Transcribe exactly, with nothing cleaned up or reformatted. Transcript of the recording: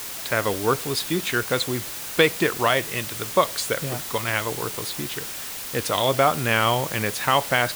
to have a worthless future because we've baked it right into the books that yeah. we're going to have a worthless future. It's all about now, and it's how fast